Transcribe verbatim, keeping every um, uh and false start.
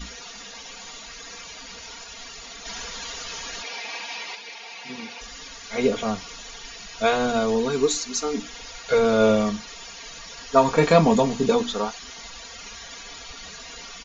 مم. حقيقة فعلا. آه والله بص مثلا، آه لا هو كده كده الموضوع مفيد قوي بصراحة.